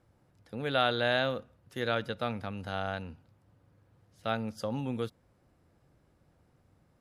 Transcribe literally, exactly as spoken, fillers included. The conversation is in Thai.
ถึงเวลาแล้วที่เราจะต้องทำทานสั่งสมบุญกุศล